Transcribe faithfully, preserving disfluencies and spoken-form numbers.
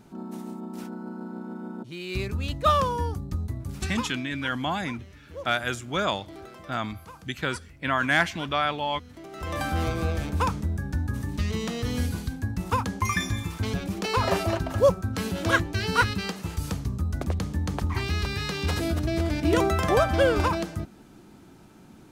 Here we go. Tension in their mind uh, as well, um, because in our national dialogue,